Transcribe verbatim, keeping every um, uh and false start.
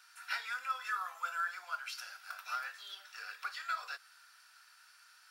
Hey, you know you're a winner. You understand that, right? Thank you. Yeah, but you know that